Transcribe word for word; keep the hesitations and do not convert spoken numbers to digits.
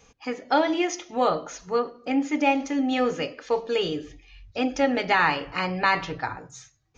His earliest works were incidental music for plays, intermedi and madrigals.